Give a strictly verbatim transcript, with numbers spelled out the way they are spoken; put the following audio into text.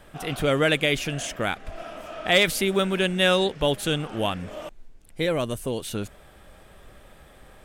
into a relegation scrap. A F C Wimbledon nil, Bolton one. Here are the thoughts of